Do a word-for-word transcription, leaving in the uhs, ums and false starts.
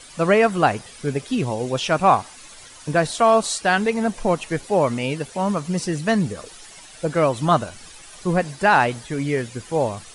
The ray of light through the keyhole was shut off, and I saw standing in the porch before me the form of Missus Venville, the girl's mother, who had died two years before.